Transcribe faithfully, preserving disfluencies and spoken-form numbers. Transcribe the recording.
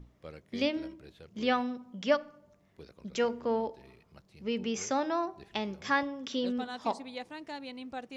Lim Leong-gyok, Joko Wibisono, and Tan Kheam Hock.